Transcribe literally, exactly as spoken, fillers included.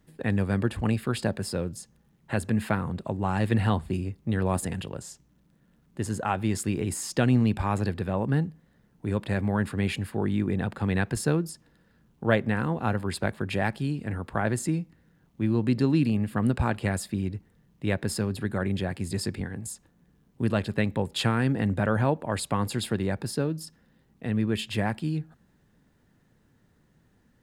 and November twenty-first episodes has been found alive and healthy near Los Angeles. This is obviously a stunningly positive development. We hope to have more information for you in upcoming episodes. Right now, out of respect for Jackie and her privacy, we will be deleting from the podcast feed the episodes regarding Jackie's disappearance. We'd like to thank both Chime and BetterHelp, our sponsors for the episodes, and we wish Jackie